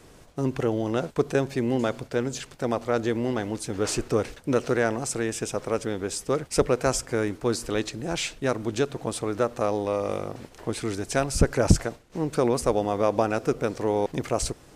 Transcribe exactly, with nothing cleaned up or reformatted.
împreună putem fi mult mai puternici și putem atrage mult mai mulți investitori. Datoria noastră este să atragem investitori, să plătească impozitele aici în Iași, iar bugetul consolidat al Consiliului Județean să crească. În felul ăsta vom avea bani atât pentru infrastructură,